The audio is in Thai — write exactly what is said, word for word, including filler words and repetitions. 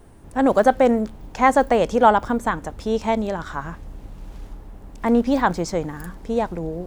แล้วหนูก็จะเป็นแค่สเตจที่รอรับคำสั่งจากพี่แค่นี้เหรอคะอันนี้พี่ถามเฉยๆนะพี่อยากรู้